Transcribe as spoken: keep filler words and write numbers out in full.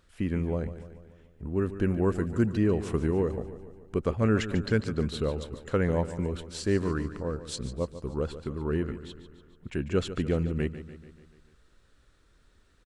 feet in length, and would have been worth a good deal for the oil, but the hunters contented themselves with cutting off the most savory parts and left the rest to the ravens, which had just begun to make